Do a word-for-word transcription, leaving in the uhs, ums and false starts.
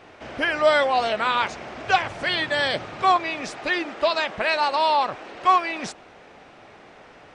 Y luego además define con instinto depredador, con instinto